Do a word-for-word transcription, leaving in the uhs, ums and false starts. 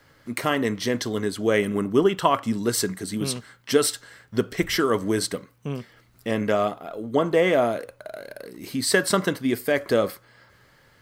and kind and gentle in his way. And when Willie talked, you listened because he was mm. just the picture of wisdom. Mm. And uh, one day uh, he said something to the effect of,